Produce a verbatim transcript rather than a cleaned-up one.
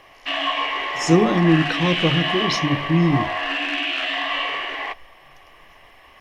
So einen Kater hatte ich noch nie.